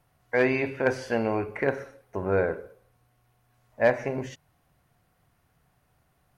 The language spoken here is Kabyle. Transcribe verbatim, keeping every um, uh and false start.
Ay ifassen ur kkatet ṭṭbel, a timecṭaḥ